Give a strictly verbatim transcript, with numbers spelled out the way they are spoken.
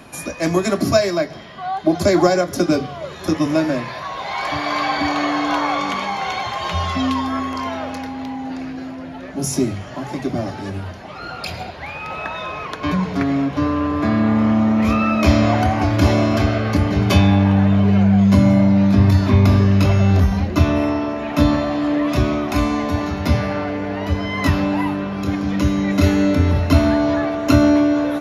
And we're gonna play like, we'll play right up to the to the limit. We'll see. I'll think about it later.